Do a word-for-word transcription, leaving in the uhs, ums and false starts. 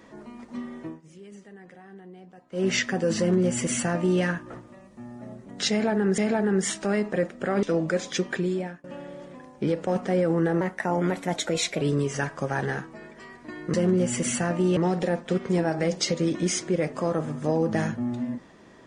Zvijezdana grana neba teška do zemlje se savija, čela nam, čela nam stoje pred prođu u grču klija, ljepota je u nama kao u mrtvačkoj škrinji zakovana. Zemlje se savije, modra tutnjeva večeri ispire korov voda,